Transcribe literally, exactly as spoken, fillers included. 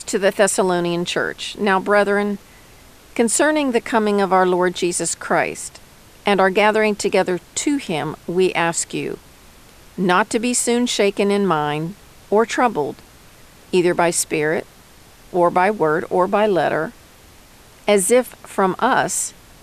to the Thessalonian church. Now, brethren, concerning the coming of our Lord Jesus Christ, and our gathering together to him, we ask you, not to be soon shaken in mind, or troubled, either by spirit, or by word, or by letter, as if from us,